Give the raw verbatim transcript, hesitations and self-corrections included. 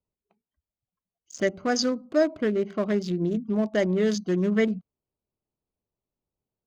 Cet oiseau peuple les forêts humides montagneuses de Nouvelle-Guinée.